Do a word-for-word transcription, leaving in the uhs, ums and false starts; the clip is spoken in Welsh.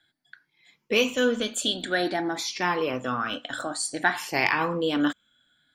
Beth oeddet ti'n dweud am Awstralia ddoe, achos efallai awn ni am ychydig.